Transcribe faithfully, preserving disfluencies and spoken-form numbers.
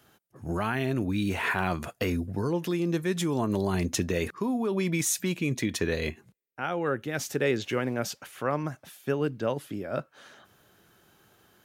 Ryan, we have a worldly individual on the line today. Who will we be speaking to today? Our guest today is joining us from Philadelphia.